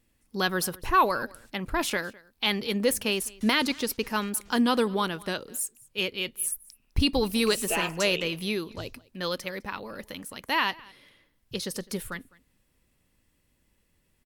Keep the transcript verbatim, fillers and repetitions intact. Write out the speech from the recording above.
levers of power and pressure. And in this case, magic just becomes another one of those. It, it's people view it exactly. the same way they view like military power or things like that. It's just a different